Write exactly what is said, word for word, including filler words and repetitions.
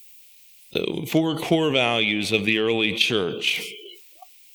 The four core values of the early church